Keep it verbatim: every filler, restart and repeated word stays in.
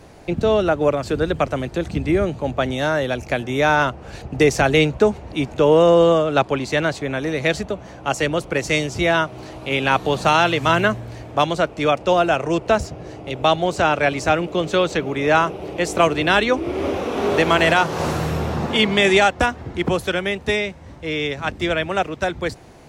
La gobernación del departamento del Quindío, en compañía de la alcaldía de Salento y toda la Policía Nacional y el Ejército, hacemos presencia en la Posada Alemana. Vamos a activar todas las rutas, eh, vamos a realizar un consejo de seguridad extraordinario de manera inmediata y posteriormente eh, activaremos la ruta del puesto